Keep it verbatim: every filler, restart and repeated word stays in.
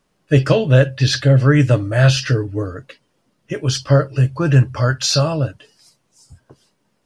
They call that discovery the masterwork. It was part liquid and part solid.